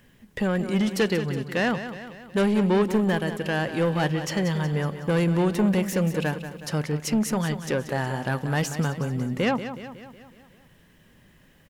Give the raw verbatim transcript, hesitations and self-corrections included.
편 일 절에 보니까요. 너희 모든 나라들아 여호와를 찬양하며 너희 모든 백성들아 저를 칭송할지어다 라고 말씀하고 있는데요.